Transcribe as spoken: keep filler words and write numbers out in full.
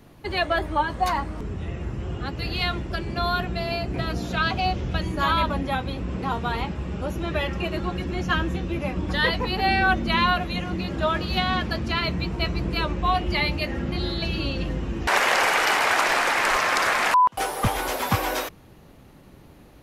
मुझे बस बहुत है। हाँ तो ये हम कन्नौर में द शाहे पंजाब पंजाबी ढाबा है, उसमें बैठ के देखो कितने शाम से पी रहे चाय पी रहे और जय और वीरू की जोड़ी है। तो चाय पीते पीते हम पहुंच जाएंगे दिल्ली।